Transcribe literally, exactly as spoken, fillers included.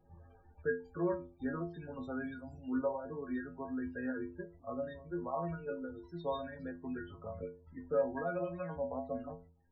Petrol எழுபத்தி மூணு சதவீதம் உள்ளவாறு ஒரு எரிபொருளை தயாரித்து அதனை வந்து வாகனங்கள்ல வச்சு சோதனையை மேற்கொண்டுட்டு இருக்காங்க. இப்ப உலக அளவுல நம்ம பார்த்தோம்னா